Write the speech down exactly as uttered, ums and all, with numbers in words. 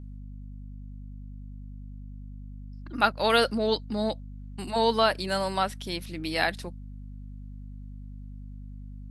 Bak orada Mo Mo Muğla inanılmaz keyifli bir yer. Çok